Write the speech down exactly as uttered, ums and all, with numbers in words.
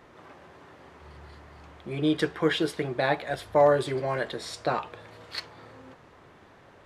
You need to push this thing back as far as you want it to stop.